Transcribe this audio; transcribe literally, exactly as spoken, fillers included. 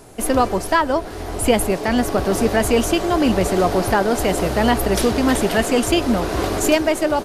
Se lo apostado, se aciertan las cuatro cifras y el signo, mil veces lo apostado, se aciertan las tres últimas cifras y el signo, cien veces lo